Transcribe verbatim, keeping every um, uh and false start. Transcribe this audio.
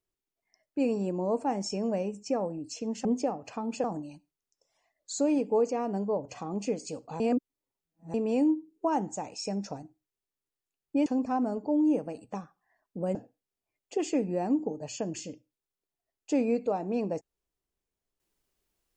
并以模范行为教育青少教昌少年，所以国家能够长治久安，美名万载相传，因称他们功业伟大，文这是远古的盛世。至于短命的